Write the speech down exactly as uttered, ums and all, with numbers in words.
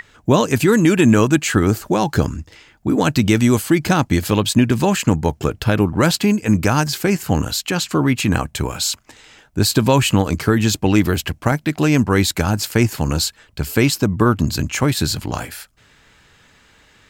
Well, if you're new to Know the Truth, welcome. We want to give you a free copy of Philip's new devotional booklet titled Resting in God's Faithfulness, just for reaching out to us. This devotional encourages believers to practically embrace God's faithfulness to face the burdens and choices of life.